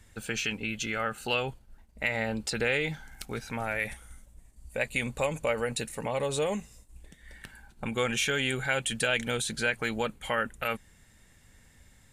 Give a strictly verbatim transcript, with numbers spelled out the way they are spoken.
sufficient E G R flow. And today, with my vacuum pump I rented from AutoZone, I'm going to show you how to diagnose exactly what part of